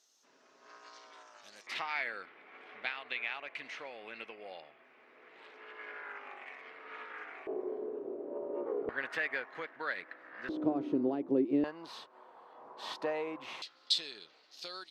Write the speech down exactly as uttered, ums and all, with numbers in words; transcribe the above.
And a tire bounding out of control into the wall. We're going to take a quick break. This caution likely ends stage two. Third